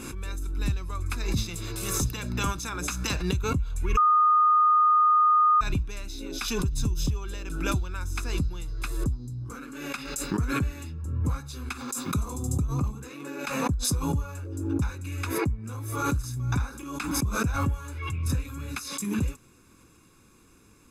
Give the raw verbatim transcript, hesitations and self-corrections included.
Master plan and rotation. Been stepped on, tryna step, nigga. We the bad shit, shoot it too. She'll let it blow when I say when. Run it back, run it back. Watch them go, go, they back. So what? I give no fucks. I do what I want. Take risks, you live.